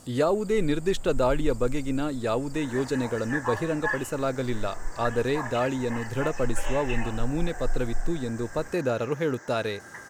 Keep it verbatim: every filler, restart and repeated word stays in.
ಯಾವುದೇ ನಿರ್ದಿಷ್ಟ ದಾಳಿಯ ಬಗೆಗಿನ ಯಾವುದೇ ಯೋಜನೆಗಳನ್ನು ಬಹಿರಂಗಪಡಿಸಲಾಗಲಿಲ್ಲ, ಆದರೆ ದಾಳಿಯನ್ನು ದೃಢಪಡಿಸುವ ಒಂದು ನಮೂನೆ ಪತ್ರವಿತ್ತು ಎಂದು ಪತ್ತೆದಾರರು ಹೇಳುತ್ತಾರೆ.